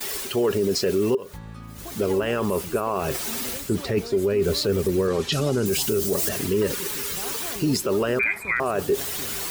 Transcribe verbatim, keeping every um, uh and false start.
toward him and said, "Look, the Lamb of God who takes away the sin of the world." John understood what that meant. He's the Lamb of God that